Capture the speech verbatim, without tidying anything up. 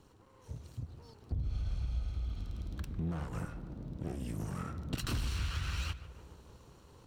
Mother, there you are.